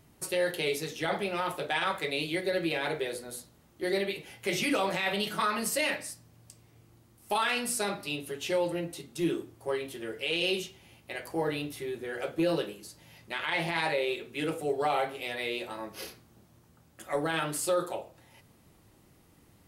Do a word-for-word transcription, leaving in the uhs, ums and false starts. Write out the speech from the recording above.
staircases, jumping off the balcony, you're going to be out of business. You're going to be, because you don't have any common sense. Find something for children to do according to their age and according to their abilities. Now, I had a beautiful rug and a, um, a round circle.